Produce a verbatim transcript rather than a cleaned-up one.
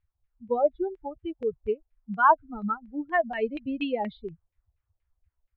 গর্জন করতে করতে বাঘ মামা গুহার বাইরে বেরিয়ে আসে।